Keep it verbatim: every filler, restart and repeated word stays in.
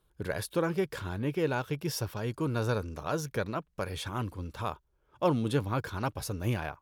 Restaurant کے کھانے کے علاقے کی صفائی کو نظر انداز کرنا پریشان کن تھا اور مجھے وہاں کھانا پسند نہیں آیا۔